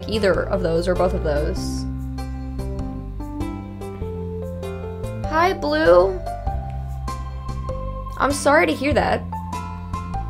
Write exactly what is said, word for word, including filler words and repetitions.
either of those or both of those. Hi, Blue. I'm sorry to hear that.